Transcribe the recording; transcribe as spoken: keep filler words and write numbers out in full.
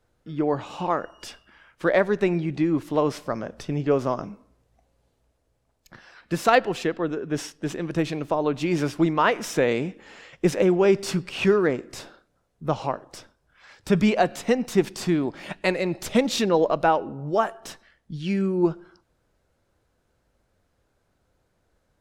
your heart, for everything you do flows from it. And he goes on. Discipleship, or the, this, this invitation to follow Jesus, we might say, is a way to curate the heart, to be attentive to and intentional about what you